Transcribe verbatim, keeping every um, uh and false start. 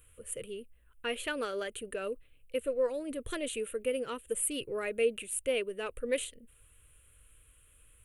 said he. "I shall not let you go, if it were only to punish you for getting off the seat where I bade you stay without permission."